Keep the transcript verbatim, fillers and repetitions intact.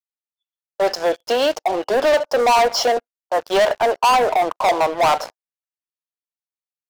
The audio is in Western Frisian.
It wurdt tiid om dúdlik te meitsjen dat hjir in ein oan komme moat.